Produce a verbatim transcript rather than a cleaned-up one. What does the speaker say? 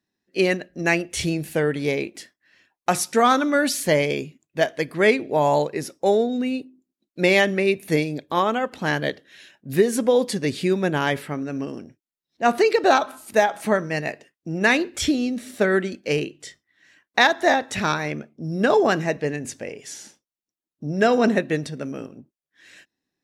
in nineteen thirty-eight. Astronomers say that the Great Wall is only man-made thing on our planet visible to the human eye from the moon. Now think about that for a minute. nineteen thirty-eight. At that time, no one had been in space. No one had been to the moon.